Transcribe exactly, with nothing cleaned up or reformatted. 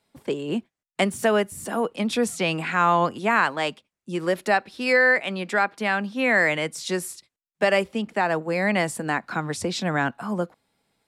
healthy. And so it's so interesting how, yeah, like you lift up here and you drop down here. And it's just, but I think that awareness and that conversation around, oh, look,